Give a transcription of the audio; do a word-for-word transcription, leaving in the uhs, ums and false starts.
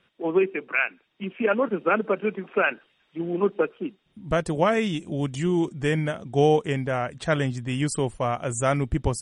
although it's a brand. If you are not a ZANU Patriotic Front, you will not succeed. But why would you then go and uh, challenge the use of uh, ZANU People's